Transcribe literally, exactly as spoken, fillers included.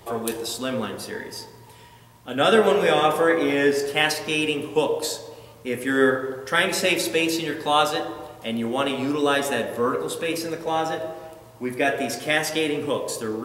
with the Slimline series. Another one we offer is cascading hooks. If you're trying to save space in your closet and you want to utilize that vertical space in the closet, we've got these cascading hooks. They're